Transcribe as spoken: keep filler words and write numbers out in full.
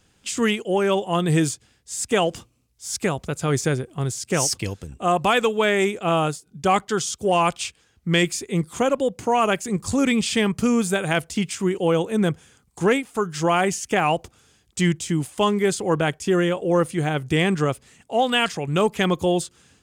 tree oil on his scalp. Scalp, that's how he says it, on his scalp. Scalping. Uh, by the way, uh, Doctor Squatch makes incredible products, including shampoos that have tea tree oil in them. Great for dry scalp due to fungus or bacteria, or if you have dandruff. All natural, no chemicals.